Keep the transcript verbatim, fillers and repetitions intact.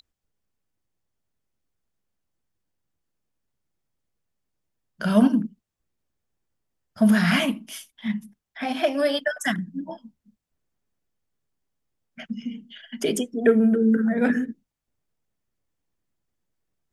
Không, không phải. Hãy hãy nghĩ đơn giản thôi. Chị chị chị đừng đừng đừng